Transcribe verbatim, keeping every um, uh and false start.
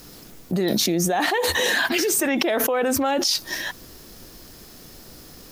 didn't choose that. I just didn't care for it as much.